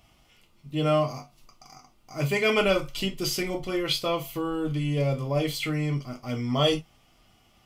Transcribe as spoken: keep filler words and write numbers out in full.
you know, I think I'm gonna keep the single player stuff for the uh, the live stream. I, I might